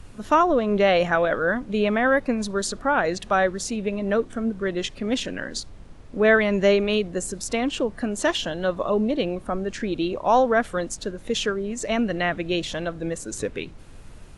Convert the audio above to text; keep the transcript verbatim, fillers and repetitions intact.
The following day, however, the Americans were surprised by receiving a note from the British commissioners, wherein they made the substantial concession of omitting from the treaty all reference to the fisheries and the navigation of the Mississippi.